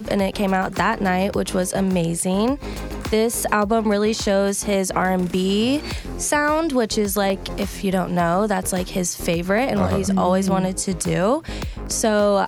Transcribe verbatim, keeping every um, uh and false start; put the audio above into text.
and it came out that night, which was amazing. This album really shows his R and B sound, which is like, if you don't know, that's like his favorite and uh-huh. what he's always wanted to do. So